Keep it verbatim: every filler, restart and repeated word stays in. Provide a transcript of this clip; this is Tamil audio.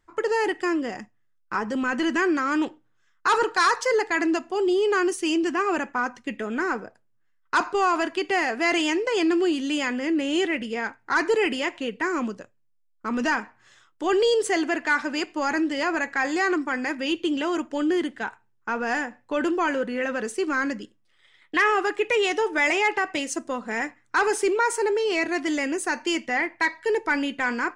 அப்படிதான் இருக்காங்க. அது மாதிரிதான் நானும். அவர் காய்ச்சல்ல கடந்தப்போ நீ நானும் சேர்ந்துதான் அவரை பார்த்துக்கிட்டோன்னா அவ அப்போ அவர்கிட்ட வேற எந்த எண்ணமும் இல்லையான்னு நேரடியா அதிரடியா கேட்டான் அமுதம். அமுதா, பொன்னியின் செல்வருக்காகவே பிறந்து அவரை கல்யாணம் பண்ண வெயிட்டிங்ல ஒரு பொண்ணு இருக்கா. அவ கொடும்பாளூர் இளவரசி வானதி. நான் அவகிட்ட ஏதோ விளையாட்டா பேச போக அவ சிம்மாசனமே ஏறதில்லைன்னு சத்தியத்தை டக்குன்னு பண்ணிட்டான்னா